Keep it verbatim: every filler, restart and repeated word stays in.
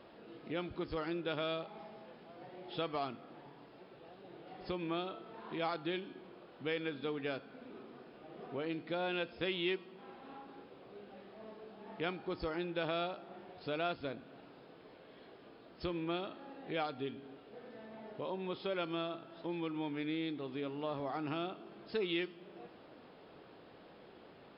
يمكث عندها سبعا ثم يعدل بين الزوجات. وإن كانت ثيب يمكث عندها ثلاثا ثم يعدل. وأم سلمة أم المؤمنين رضي الله عنها ثيب